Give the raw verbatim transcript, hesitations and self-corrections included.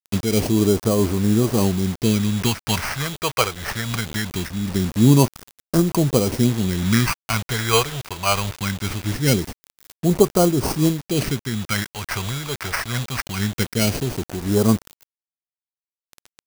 La frontera sur de Estados Unidos aumentó en un dos por ciento para diciembre de dos mil veintiuno en comparación con el mes anterior, informaron fuentes oficiales. Un total de ciento setenta y ocho mil ochocientos cuarenta casos ocurrieron